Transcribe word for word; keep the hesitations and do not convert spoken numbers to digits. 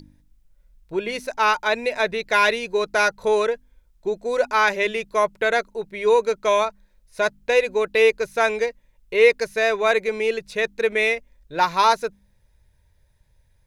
Police आ अन्य अधिकारी गोताखोर, कुकुर आ हेलीकॉप्टरक उपयोग कऽ सत्तरि गोटेक सङ्ग एक सय वर्ग मील क्षेत्रमे ल्हास तलाश कऽ रहल छथि।